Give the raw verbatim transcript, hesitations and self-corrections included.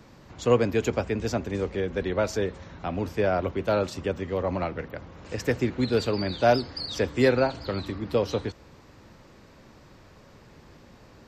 Solo veintiocho pacientes han tenido que derivarse a Murcia al Hospital Psiquiátrico Ramón Alberca. Este circuito de salud mental se cierra con el circuito socio